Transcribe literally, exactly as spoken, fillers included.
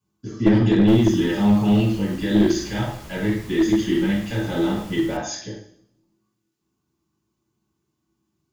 Il organise les rencontres Galusca avec des écrivains catalans et basques.